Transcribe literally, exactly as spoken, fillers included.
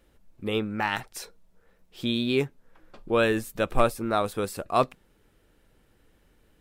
named Matt. He was the person that was supposed to up